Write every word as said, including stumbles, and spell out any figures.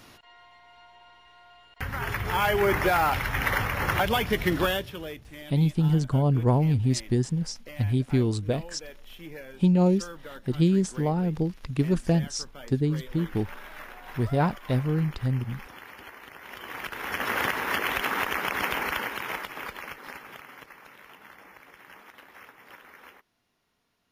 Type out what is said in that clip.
I would, uh, I'd like to congratulate Tammy. Anything has gone wrong in his business, and he feels vexed. He knows that he is liable to give offense to these people without ever intending it.